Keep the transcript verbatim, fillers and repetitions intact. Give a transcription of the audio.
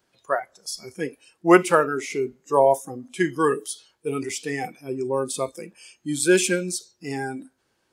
practice. I think woodturners should draw from two groups that understand how you learn something. Musicians and